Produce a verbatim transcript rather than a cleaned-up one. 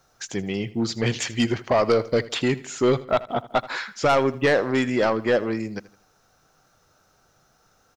to me who's meant to be the father of her kid. So so I would get really I would get really